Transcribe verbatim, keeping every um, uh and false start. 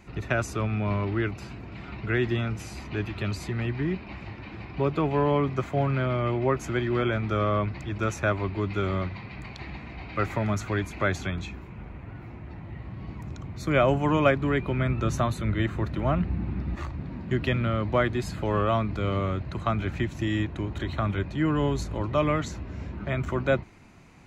It has some uh, weird gradients that you can see maybe, but overall the phone uh, works very well, and uh, it does have a good uh, performance for its price range. So yeah, overall I do recommend the Samsung A forty-one. You can uh, buy this for around uh, two hundred fifty to three hundred euros or dollars, and for that